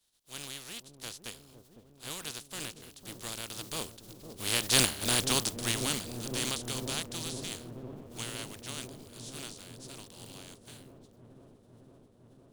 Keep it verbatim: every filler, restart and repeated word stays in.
When we reached Castello, I ordered the furniture to be brought out of the boat. We had dinner, and I told the three women that they must go back to Lucia, where I would join them as soon as I had settled all my affairs.